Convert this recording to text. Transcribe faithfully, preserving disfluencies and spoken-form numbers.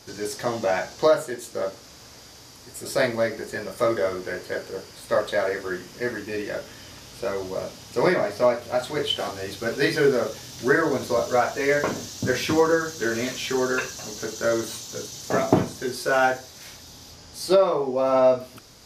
to this comeback. Plus, it's the it's the same leg that's in the photo that at the, starts out every every video. So uh, so anyway, so I, I switched on these, but these are the rear ones right there. They're shorter. They're an inch shorter. We'll put those the front ones to the side. So. Uh,